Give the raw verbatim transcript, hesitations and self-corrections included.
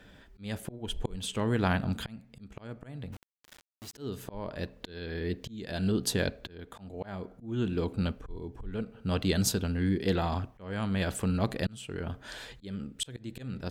mere fokus på en storyline omkring employer branding. I stedet for, at øh, de er nødt til at øh, konkurrere udelukkende på, på løn, når de ansætter nye, eller døjer med at få nok ansøgere, jamen, så kan de gennem deres